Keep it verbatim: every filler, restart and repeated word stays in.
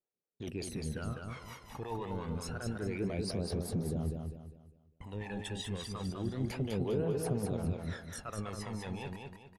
읽겠습니다. 그러고는 사람들에게 말씀하셨습니다. 너희는 조심해서 모든 탐욕을 삼가라. 사람의 생명이